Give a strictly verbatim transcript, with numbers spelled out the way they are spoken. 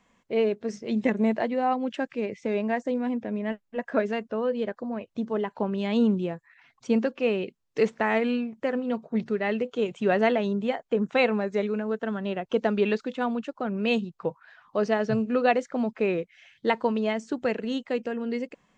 eh, pues Internet ha ayudado mucho a que se venga esta imagen también a la cabeza de todos y era como de, tipo la comida india. Siento que está el término cultural de que si vas a la India te enfermas de alguna u otra manera, que también lo he escuchado mucho con México. O sea, son lugares como que la comida es súper rica y todo el mundo dice